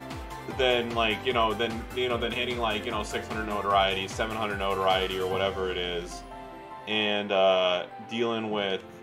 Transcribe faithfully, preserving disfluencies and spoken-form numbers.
than like, you know, than, you know, than hitting like, you know, six hundred notoriety, seven hundred notoriety or whatever it is, and uh, dealing with